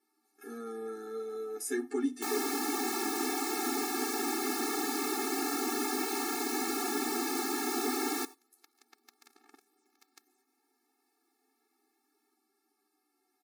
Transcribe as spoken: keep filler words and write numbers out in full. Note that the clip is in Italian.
Uh, sei un politico?